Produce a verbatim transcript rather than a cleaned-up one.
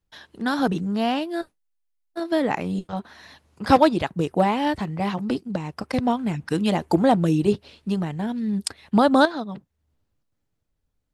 Nó hơi bị ngán á. Nó với lại ờ, không có gì đặc biệt quá á, thành ra không biết bà có cái món nào kiểu như là cũng là mì đi nhưng mà nó ừm, mới mới hơn không?